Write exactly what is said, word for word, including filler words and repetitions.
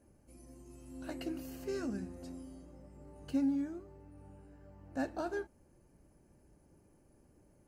I can feel it. Can you? That other